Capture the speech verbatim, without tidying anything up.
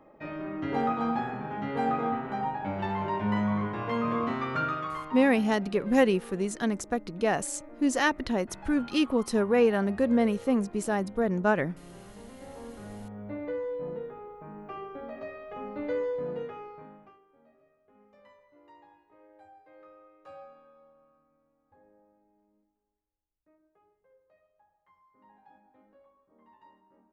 Mary had to get ready for these unexpected guests, whose appetites proved equal to a raid on a good many things besides bread and butter.